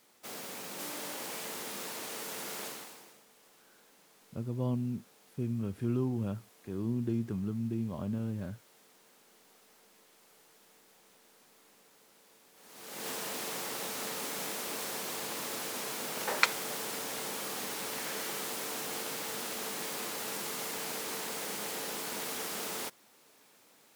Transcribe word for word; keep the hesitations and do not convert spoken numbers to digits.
Vagabond phim về phiêu lưu hả? Kiểu đi tùm lum đi mọi nơi hả?